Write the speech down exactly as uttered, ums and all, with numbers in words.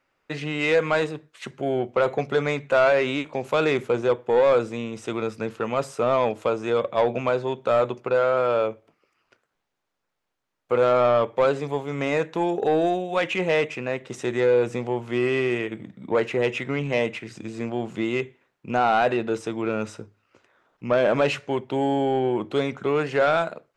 G é mais, tipo, para complementar aí, como falei, fazer a pós em segurança da informação, fazer algo mais voltado para para pós-desenvolvimento ou White Hat, né? Que seria desenvolver White Hat e Green Hat, desenvolver na área da segurança. Mas, mas tipo, tu, tu entrou já